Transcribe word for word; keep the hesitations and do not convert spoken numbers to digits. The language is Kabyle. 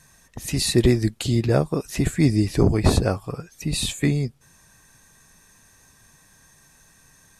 Tisri deg yileɣ, tifidi tuɣ iseɣ, tisfi.